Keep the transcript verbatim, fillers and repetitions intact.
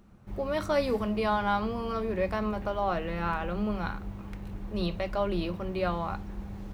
กูไม่เคยอยู่คนเดียวนะมึงเราอยู่ด้วยกันมาตลอดเลยอะแล้วมึงอะหนีไปเกาหลีคนเดียวอะ